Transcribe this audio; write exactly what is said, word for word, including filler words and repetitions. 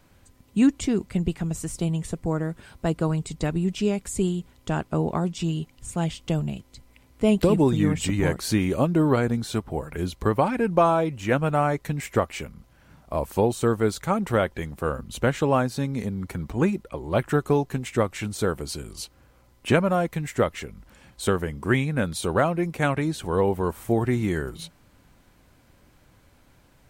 You too can become a sustaining supporter by going to w g x c dot org slash donate. Thank you for your support. W G X C underwriting support is provided by Gemini Construction, a full-service contracting firm specializing in complete electrical construction services. Gemini Construction, serving Greene and surrounding counties for over forty years.